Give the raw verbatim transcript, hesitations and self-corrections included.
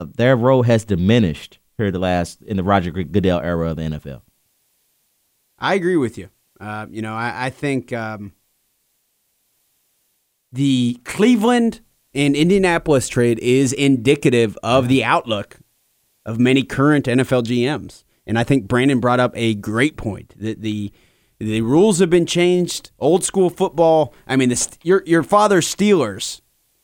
their role has diminished here the last in the Roger Goodell era of the N F L. I agree with you. Uh, you know, I, I think um, the Cleveland and Indianapolis trade is indicative of the outlook of many current N F L G Ms. And I think Brandon brought up a great point. The, the the rules have been changed. Old school football. I mean, the, your your father's Steelers